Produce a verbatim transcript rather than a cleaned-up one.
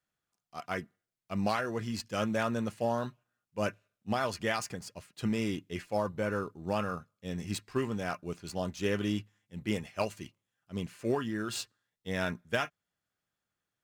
I, I admire what he's done down in the farm, but Myles Gaskin's, to me, a far better runner, and he's proven that with his longevity and being healthy. I mean, four years, and that